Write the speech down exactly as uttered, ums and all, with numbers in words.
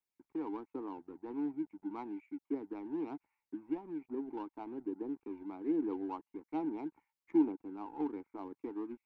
ترەوە سەڵاو دەدەن و هیچ گومانیشی تیادا نییە زیانیش لەو وڵاتانە دەدەن کە ژمارەیە لە وڵاتیەکانیان چوونەتە ناو ئەو ڕێکخراوە تێرۆریست